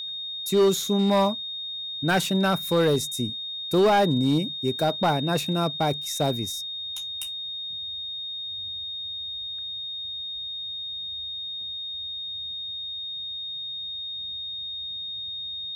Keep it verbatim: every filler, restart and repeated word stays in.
tí ó súnmọ́ National Forest tó wà ní ìkápá National Park Service.